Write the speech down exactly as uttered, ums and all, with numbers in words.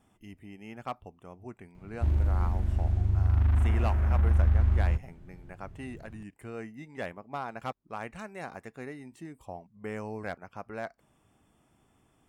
อี พี นี้นะครับผมจะมาพูดถึงเรื่องราวของซีล็อกนะครับบริษัทยักษ์ใหญ่แห่งหนึ่งนะครับที่อดีตเคยยิ่งใหญ่มากๆนะครับหลายท่านเนี่ยอาจจะเคยได้ยินชื่อของ Bell Labs นะครับและ